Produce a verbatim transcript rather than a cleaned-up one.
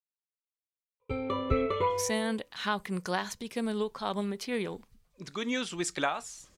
And how can glass become a low-carbon material? The good news with glass